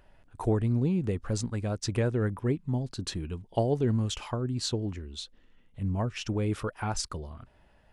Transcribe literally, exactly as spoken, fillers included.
Accordingly, they presently got together a great multitude of all their most hardy soldiers, and marched away for Ascalon.